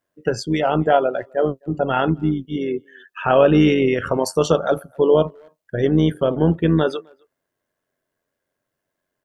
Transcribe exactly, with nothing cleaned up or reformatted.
تسويق عندي على الاكونت، انا عندي حوالي خمستاشر ألف فولور، فاهمني؟ فممكن أزق.